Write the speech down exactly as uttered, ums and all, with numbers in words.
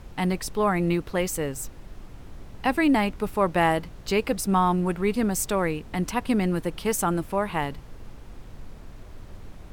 and exploring new places. Every night before bed, Jacob's mom would read him a story and tuck him in with a kiss on the forehead.